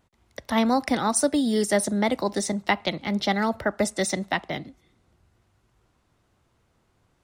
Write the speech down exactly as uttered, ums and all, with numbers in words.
Thymol can also be used as a medical disinfectant and general-purpose disinfectant.